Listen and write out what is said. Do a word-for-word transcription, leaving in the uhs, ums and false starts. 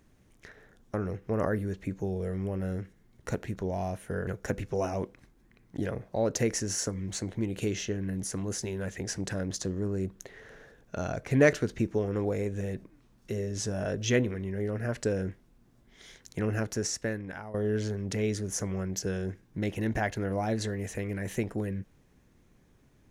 I don't know, want to argue with people or want to cut people off or, you know, cut people out. You know, all it takes is some, some communication and some listening, I think, sometimes to really uh, connect with people in a way that is uh, genuine. You know, you don't have to, you don't have to spend hours and days with someone to make an impact in their lives or anything. And I think when